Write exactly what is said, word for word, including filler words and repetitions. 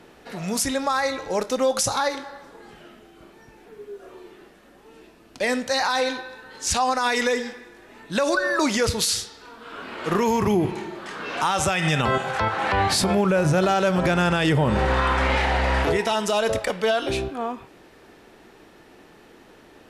ሙስሊም አይል ኦርቶዶክስ አይል ጴንጤ አይል ሰውን አይለይ ለሁሉ ኢየሱስ ሩህሩ አዛኝ ነው ስሙ ለዘላለም ገናና ይሁን ጌታን ዛሬ ትቀበያለሽ